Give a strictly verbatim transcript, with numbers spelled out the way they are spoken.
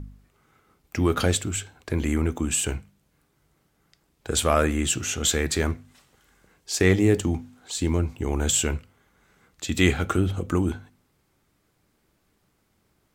Du er Kristus, den levende Guds søn. Der svarede Jesus og sagde til ham, salig er du, Simon, Jonas' søn, til det har kød og blod